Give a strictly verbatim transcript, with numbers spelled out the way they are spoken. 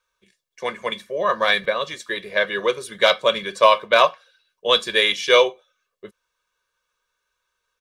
twenty twenty-four. I'm Ryan Ballengee. It's great to have you here with us. We've got plenty to talk about on today's show.